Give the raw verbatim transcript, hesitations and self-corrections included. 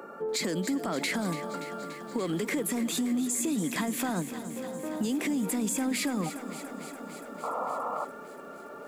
成都宝创，我们的客餐厅现已开放，您可以在销售